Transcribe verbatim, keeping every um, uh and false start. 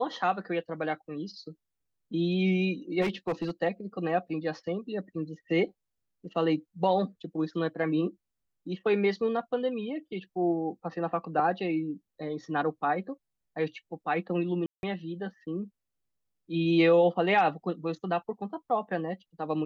achava que eu ia trabalhar com isso. E, e aí, tipo, eu fiz o técnico, né? Aprendi Assembly, aprendi C. E falei, bom, tipo, isso não é pra mim. E foi mesmo na pandemia que, tipo, passei na faculdade e é, ensinaram o Python. Aí, tipo, o Python iluminou minha vida, assim. E eu falei, ah, vou, vou estudar por conta própria, né? Tipo, tava muito